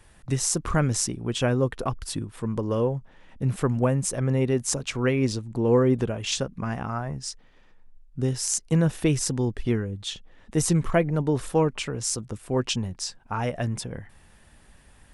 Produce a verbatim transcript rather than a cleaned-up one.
This supremacy which I looked up to from below, and from whence emanated such rays of glory that I shut my eyes, this ineffaceable peerage, this impregnable fortress of the fortunate, I enter.